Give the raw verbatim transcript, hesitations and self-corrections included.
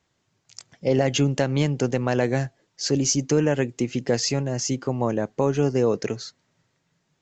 El Ayuntamiento de Málaga solicitó la rectificación así como el apoyo de otros.